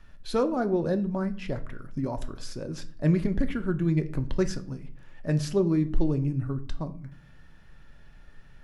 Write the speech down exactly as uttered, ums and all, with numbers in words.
So I will end my chapter, the authoress says, and we can picture her doing it complacently and slowly pulling in her tongue.